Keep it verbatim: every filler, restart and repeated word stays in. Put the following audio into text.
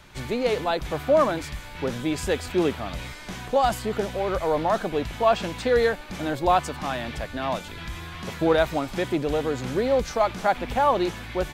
V eight-like performance with V six fuel economy. Plus, you can order a remarkably plush interior, and there's lots of high-end technology. The Ford F one fifty delivers real truck practicality with